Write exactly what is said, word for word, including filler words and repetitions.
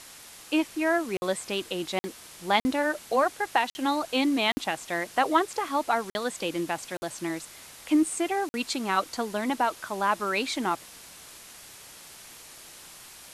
If you're a real estate agent, lender, or professional in Manchester that wants to help our real estate investor listeners, consider reaching out to learn about collaboration opportunities.